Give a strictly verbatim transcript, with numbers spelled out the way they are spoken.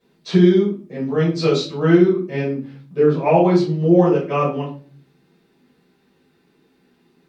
to and brings us through, and there's always more that God wants.